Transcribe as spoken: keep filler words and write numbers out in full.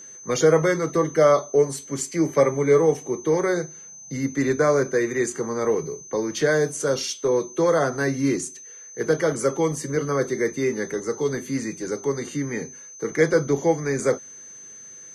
Моше Рабейну только он спустил формулировку Торы и передал это еврейскому народу. Получается, что Тора, она есть. Это как закон всемирного тяготения, как законы физики, законы химии. Только это духовный закон.